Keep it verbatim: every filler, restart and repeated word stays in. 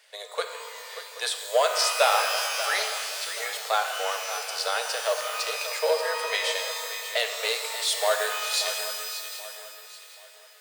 Equipment. This one-stop, free-to-use platform is designed to help you take control of your information and make smarter decisions.